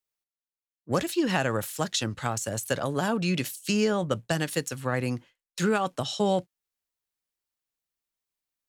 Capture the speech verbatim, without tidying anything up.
What if you had a reflection process that allowed you to feel the benefits of writing throughout the whole